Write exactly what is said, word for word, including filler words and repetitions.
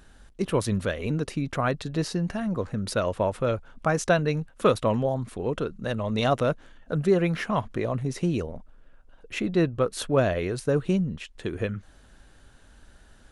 It was in vain that he tried to disentangle himself of her by standing first on one foot, then on the other, and veering sharply on his heel. She did but sway as though hinged to him.